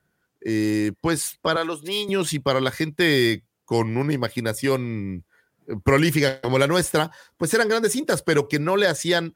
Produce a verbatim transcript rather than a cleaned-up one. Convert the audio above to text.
eh, pues para los niños y para la gente con una imaginación prolífica como la nuestra, pues eran grandes cintas, pero que no le hacían